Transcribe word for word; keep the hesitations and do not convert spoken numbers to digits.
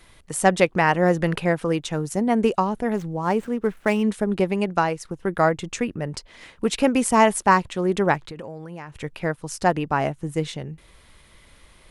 The subject matter has been carefully chosen, and the author has wisely refrained from giving advice with regard to treatment, which can be satisfactorily directed only after careful study by a physician.